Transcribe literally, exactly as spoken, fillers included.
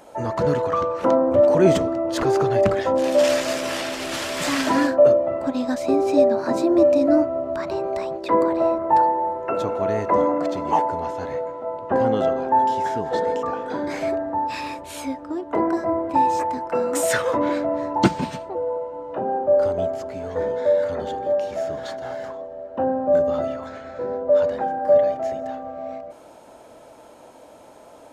なくなるからこれ以上近づかないでくれ。じゃあこれが先生の初めてのバレンタインチョコレート。チョコレートの口に含まされ彼女がキスをしてきた。すごいポカンってした顔。くそ。噛みつくように彼女にキスをした後奪うように肌に食らいついた。